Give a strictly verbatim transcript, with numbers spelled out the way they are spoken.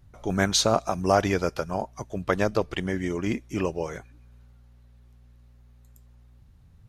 Comença amb l'ària de tenor acompanyat del primer violí i l'oboè.